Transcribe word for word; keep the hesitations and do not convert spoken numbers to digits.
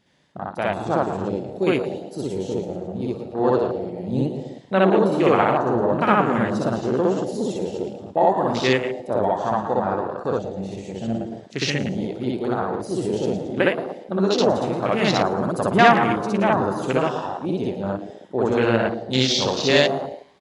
啊，在学校里面会比自学是容易很多的原因。那么问题就来了，就是我们大部分人现在其实都是自学摄影，包括那些在网上购买了我的课程的那些学生们，其实你也可以归纳为自学摄影一类。那么在这种前提条件下，我们怎么样可以尽量的自学的好一点呢？我觉得你首先